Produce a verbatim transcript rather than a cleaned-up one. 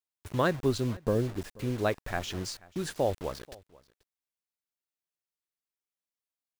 My bosom burned with fiend-like passions. Whose fault was it?